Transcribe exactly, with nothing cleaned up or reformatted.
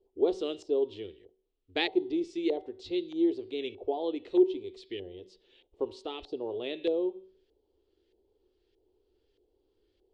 Wes Unseld Junior Back in D C after ten years of gaining quality coaching experience from stops in Orlando,